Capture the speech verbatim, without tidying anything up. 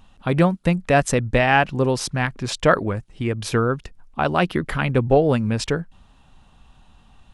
"I don't think that's a bad little smack to start with," he observed. "I like your kind of bowling, mister."